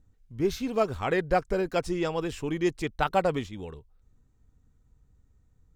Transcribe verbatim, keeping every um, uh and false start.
বেশিরভাগ হাড়ের ডাক্তারের কাছেই আমাদের শরীরের চেয়ে টাকাটা বেশি বড়।